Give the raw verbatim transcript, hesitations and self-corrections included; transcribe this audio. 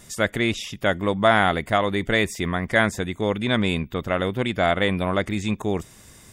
Sta crescita globale, calo dei prezzi e mancanza di coordinamento tra le autorità rendono la crisi in corso